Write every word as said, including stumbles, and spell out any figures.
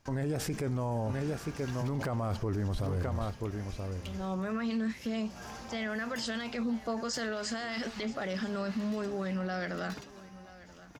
Con ella sí que no, con ella sí que no, nunca más volvimos a ver, nunca más volvimos a ver. No, me imagino que tener una persona que es un poco celosa de, de pareja no es muy bueno, la verdad.